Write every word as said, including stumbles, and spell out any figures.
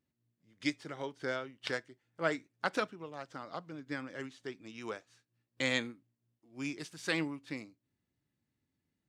You get to the hotel, you check it. Like, I tell people a lot of times, I've been to damn near every state in the U S, and we it's the same routine.